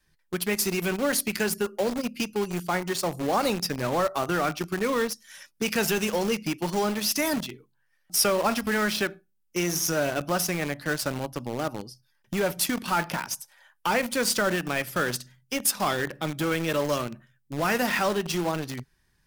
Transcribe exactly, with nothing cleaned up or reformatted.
which makes it even worse because the only people you find yourself wanting to know are other entrepreneurs because they're the only people who understand you. So entrepreneurship is a blessing and a curse on multiple levels. You have two podcasts. I've just started my first. It's hard. I'm doing it alone. Why the hell did you want to do